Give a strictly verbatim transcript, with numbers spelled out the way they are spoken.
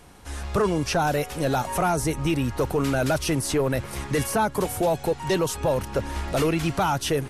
pronunciare la frase di rito con l'accensione del sacro fuoco dello sport. Valori di pace,